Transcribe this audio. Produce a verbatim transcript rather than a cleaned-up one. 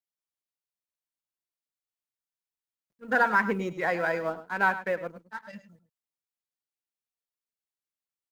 سندرة مع هنيدي أيوه، أيوه، أنا عارفاه برضه، مش عارفة اسمه.